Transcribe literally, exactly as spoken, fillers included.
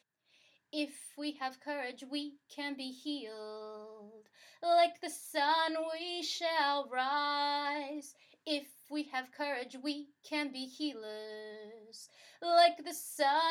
If we have courage, we can be healed. Like the sun, we shall rise. If we have courage, we can be healers. Like the sun.